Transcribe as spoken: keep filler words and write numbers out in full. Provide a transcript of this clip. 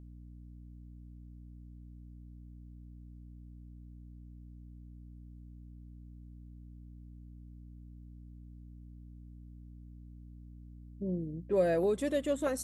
嗯，对，我觉得就算是